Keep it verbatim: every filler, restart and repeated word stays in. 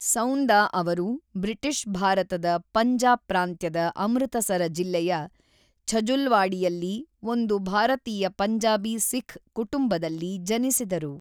ಸೌಂದ ಅವರು ಬ್ರಿಟಿಷ್ ಭಾರತದ ಪಂಜಾಬ್ ಪ್ರಾಂತ್ಯದ ಅಮೃತಸರ ಜಿಲ್ಲೆಯ ಛಜುಲ್ವಾಡಿಯಲ್ಲಿ ಒಂದು ಭಾರತೀಯ ಪಂಜಾಬಿ ಸಿಖ್ ಕುಟುಂಬದಲ್ಲಿ ಜನಿಸಿದರು.